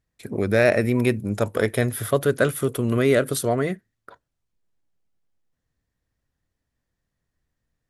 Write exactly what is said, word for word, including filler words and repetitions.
وده قديم جدا. طب كان في فترة ألف وتمنمية ألف وسبعمية؟